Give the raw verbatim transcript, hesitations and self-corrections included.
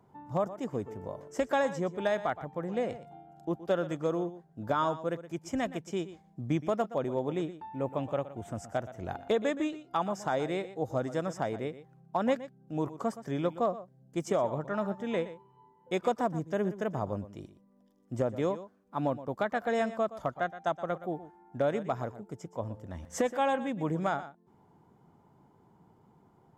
भर्ती होइथिबो। से काले झियो पिलाए पाठ पढ़िले उत्तर दिगरु गाँव पर किछि ना किछि विपद पड़िबो बोली लोकंकर कुसंस्कार थिला। एबे भी आम साइरे ओ हरिजन साइरे अनेक मूर्ख स्त्री लोक किछि अघटन घटिले एकथा भितर भितर भावंती, जदियो आम टोका टाकालियांक थटा तापर को डरी बाहर को किछि कहंती नाही। से कालर भी बुढ़ीमा